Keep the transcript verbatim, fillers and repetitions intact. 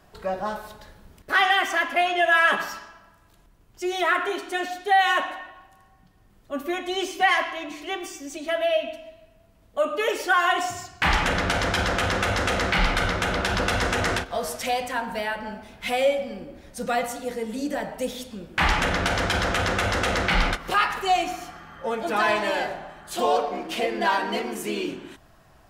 gerafft. Pallas Athene war's! Sie hat dich zerstört und für dies Werk den Schlimmsten sich erwählt. Odysseus! Aus Tätern werden Helden, sobald sie ihre Lieder dichten. Pack dich! Und, und deine, deine toten Kinder nimm sie!